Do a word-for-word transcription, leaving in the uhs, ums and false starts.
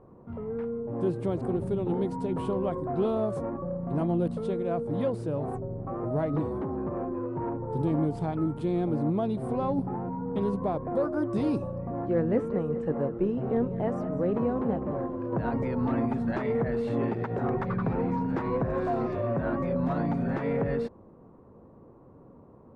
This joint's gonna fit on the mixtape show like a glove, and I'm gonna let you check it out for yourself right now. The name of this hot new jam is Money Flow, and it's by Burger D. You're listening to the B M S Radio Network. I get money, you say I ain't had shit. I get money, you say I ain't had shit. I get money, you say I ain't had shit.